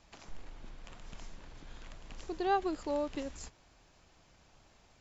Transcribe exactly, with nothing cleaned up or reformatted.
кудрявый хлопец